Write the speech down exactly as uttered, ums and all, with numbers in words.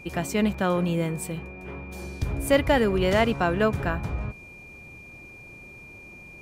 aplicación estadounidense. Cerca de Vuhledar y Pavlovka,